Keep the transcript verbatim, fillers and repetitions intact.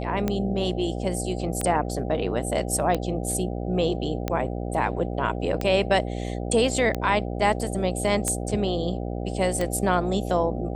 I mean, maybe, because you can stab somebody with it, so I can see maybe why that would not be okay. But taser, I that doesn't make sense to me because it's non-lethal.